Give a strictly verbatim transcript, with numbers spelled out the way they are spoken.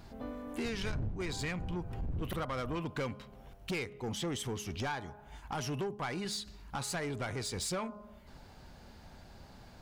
Veja o exemplo do trabalhador do campo, que, com seu esforço diário, ajudou o país a sair da recessão